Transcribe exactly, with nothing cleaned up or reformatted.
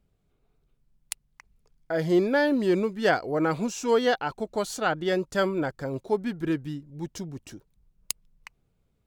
Ahinnan mmienu bi a wɔn ahosuo yɛ akokɔ sradeɛ ntam na kanko bibire bi butubutu.